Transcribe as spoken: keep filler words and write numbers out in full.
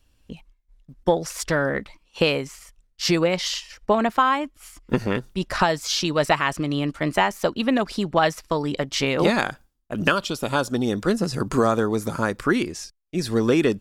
bolstered his Jewish bona fides mm-hmm. because she was a Hasmonean princess. So even though he was fully a Jew. Yeah. Not just a Hasmonean princess. Her brother was the high priest. He's related